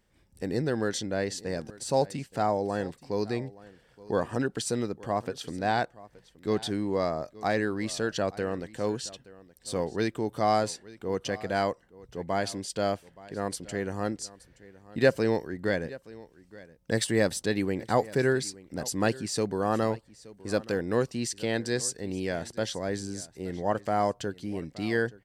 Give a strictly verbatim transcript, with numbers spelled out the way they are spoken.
And in their merchandise, they have the Salty Fowl line of clothing, where one hundred percent of the profits from that go to uh, eider research out there on the coast. So really cool cause. Go check it out. Go buy some stuff. Get on some traded hunts. You definitely won't regret it. Next, we have Steady Wing Outfitters. And that's Mikey Soberano. He's up there in northeast Kansas, and he uh, specializes in waterfowl, turkey, and deer.